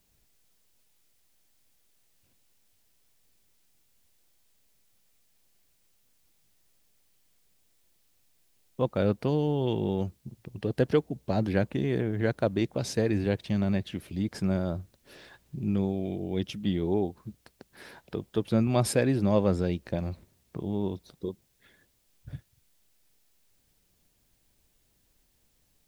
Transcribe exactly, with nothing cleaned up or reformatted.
Pô, cara, eu tô, eu tô até preocupado, já que eu já acabei com as séries já que tinha na Netflix, na, no H B O. Tô, tô precisando de umas séries novas aí, cara. Tô, tô-